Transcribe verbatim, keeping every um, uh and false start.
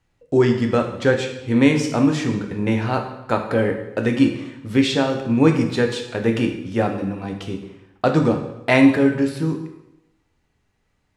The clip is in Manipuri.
ꯑꯣꯏꯒꯤꯕ ꯖꯖ ꯍꯤꯃꯦꯁ ꯑꯃꯁꯨꯡ ꯅꯦꯍꯥ ꯀꯛꯀꯔ ꯑꯗꯒꯤ ꯕꯤꯁꯥꯜ ꯃꯣꯏꯒꯤ ꯖꯖ ꯑꯗꯒꯤ ꯌꯥꯝꯅ ꯅꯨꯡꯉꯥꯏꯈꯤ꯫ ꯑꯗꯨꯒ ꯑꯦꯡꯀꯔꯗꯨꯁꯨ